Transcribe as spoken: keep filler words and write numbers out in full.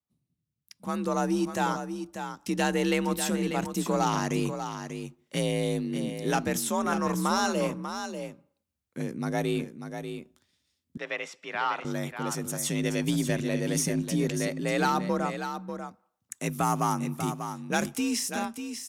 quando la vita, quando la vita ti dà delle emozioni, dà delle particolari, particolari e, e la persona la normale, persona normale eh, magari, magari deve respirarle, deve respirarle quelle sensazioni, deve viverle, deve, deve sentirle, le elabora, le elabora e va avanti. L'artista,